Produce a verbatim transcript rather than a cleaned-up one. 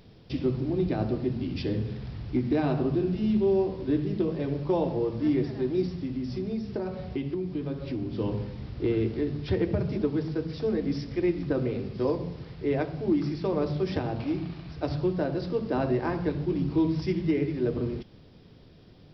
Il comunicato che dice: il teatro dell'Ivo Relito è un covo di estremisti di sinistra e dunque va chiuso. E, cioè è partita questa azione di screditamento eh, a cui si sono associati, ascoltate, ascoltate, anche alcuni consiglieri della provincia.